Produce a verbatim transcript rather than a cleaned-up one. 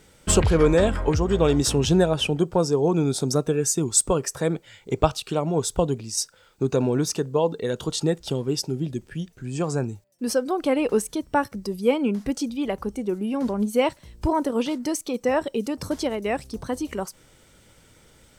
Sur Prévonaire, aujourd'hui dans l'émission Génération deux point zéro, nous nous sommes intéressés au sport extrême et particulièrement au sport de glisse, notamment le skateboard et la trottinette qui envahissent nos villes depuis plusieurs années. Nous sommes donc allés au skatepark de Vienne, une petite ville à côté de Lyon dans l'Isère, pour interroger deux skateurs et deux trottiriders qui pratiquent leur sport.